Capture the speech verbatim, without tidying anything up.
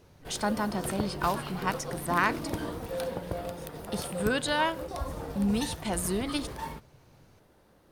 stand dann tatsächlich auf und hat gesagt, ich würde mich persönlich